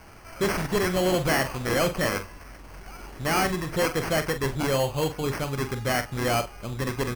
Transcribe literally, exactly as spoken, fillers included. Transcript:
This is getting a little bad for me. Okay. Now I need to take a second to heal. Hopefully somebody can back me up. I'm going to get